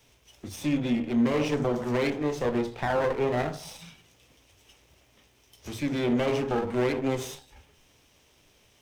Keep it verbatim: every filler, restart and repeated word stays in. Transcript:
We see the immeasurable greatness of his power in us. We see the immeasurable greatness